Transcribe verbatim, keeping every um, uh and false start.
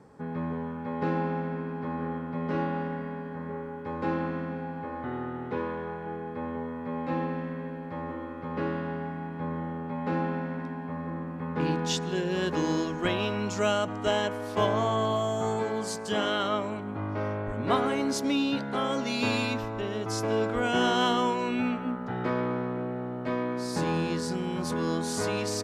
Each little raindrop that falls down reminds me a leaf hits the ground. Seasons will cease